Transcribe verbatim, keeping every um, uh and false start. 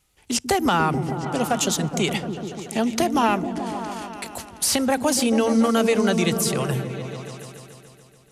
Il tema, ve lo faccio sentire, è un tema che sembra quasi non, non avere una direzione.